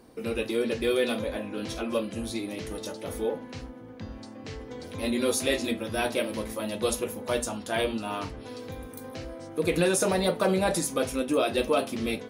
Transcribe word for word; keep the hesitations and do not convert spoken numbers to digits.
You know that Dewel alilaunch album juzi inaitwa Chapter four. And you know Sledge ni brother yake amekuwa akifanya gospel for quite some time na okay tunaweza sema ni upcoming artist but tunajua hajakuwa akimake